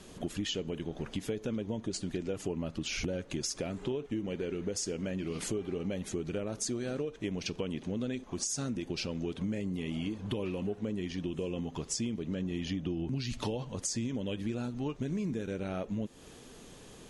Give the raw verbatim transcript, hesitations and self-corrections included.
Akkor frissebb vagyok, akkor kifejtem, meg van köztünk egy református lelkész kántor, ő majd erről beszél mennyről, földről, menny-föld relációjáról. Én most csak annyit mondanék, hogy szándékosan volt mennyei dallamok, mennyei zsidó dallamok a cím, vagy mennyei zsidó muzsika a cím a nagyvilágból, mert mindenre rá mond